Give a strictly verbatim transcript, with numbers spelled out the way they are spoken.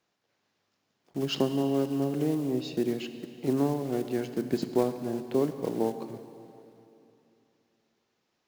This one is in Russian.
вышло новое обновление сережки и новая одежда бесплатная только локо